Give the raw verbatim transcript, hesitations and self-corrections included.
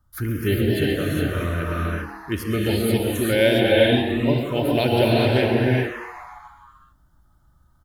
Film دیکھنے سے ڈر لگتا ہے، اس میں بہت سی چڑیل اور خوفناک جانور ہیں۔